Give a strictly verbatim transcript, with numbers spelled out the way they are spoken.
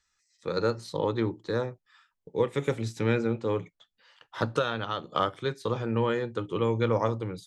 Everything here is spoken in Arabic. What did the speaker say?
في أداء تصاعدي وبتاع، هو الفكرة في الاستمرارية زي ما أنت قُلت، حتى يعني ع عقلية صلاح إن هو إيه، أنت بتقول أهو جاله عرض من